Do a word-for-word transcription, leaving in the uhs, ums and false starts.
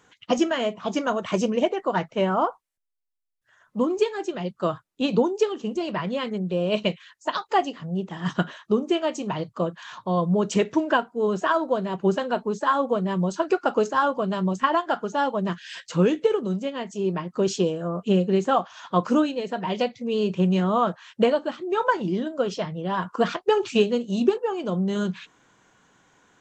다짐해, 다짐하고 다짐을 해야 될 것 같아요. 논쟁하지 말 것. 이 논쟁을 굉장히 많이 하는데 싸움까지 갑니다. 논쟁하지 말 것. 어, 뭐 제품 갖고 싸우거나 보상 갖고 싸우거나 뭐 성격 갖고 싸우거나 뭐 사랑 갖고 싸우거나 절대로 논쟁하지 말 것이에요. 예, 그래서 어, 그로 인해서 말다툼이 되면 내가 그 한 명만 잃는 것이 아니라 그 한 명 뒤에는 이백 명이 넘는